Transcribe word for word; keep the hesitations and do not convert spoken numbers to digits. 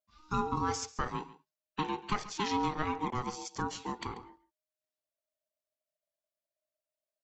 Ambroise-Paré est le quartier général de la résistance locale.